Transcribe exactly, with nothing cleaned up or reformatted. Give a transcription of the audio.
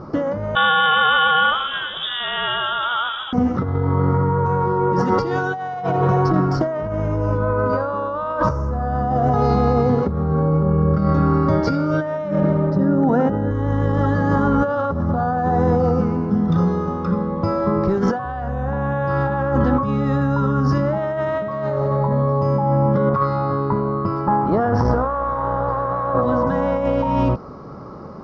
Is it too late to take your side? Too late to win the fight? 'Cause I heard the music, your soul was made.